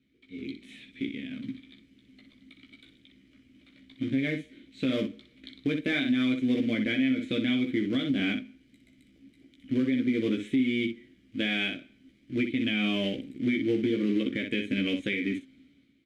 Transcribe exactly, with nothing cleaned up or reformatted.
eight p m Okay, guys. So with that, now it's a little more dynamic. So now if we run that, we're going to be able to see that we can now, we will be able to look at this and it'll say these